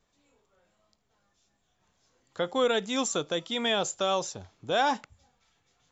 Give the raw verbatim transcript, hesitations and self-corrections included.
какой родился таким и остался да